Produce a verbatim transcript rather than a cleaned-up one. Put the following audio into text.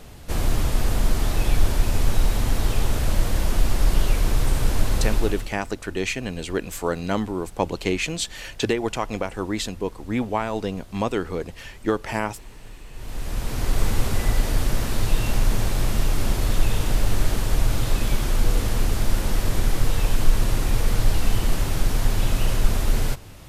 Template of Catholic tradition and has written for a number of publications. Today we're talking about her recent book, Rewilding Motherhood, Your Path.